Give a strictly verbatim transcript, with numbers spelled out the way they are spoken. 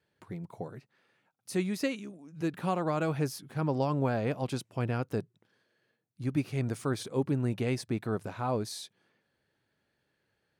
Supreme Court. So you say you, that Colorado has come a long way. I'll just point out that you became the first openly gay Speaker of the House.